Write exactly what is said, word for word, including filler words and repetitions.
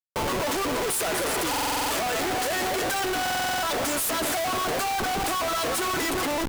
बहुत गुस्सा करती।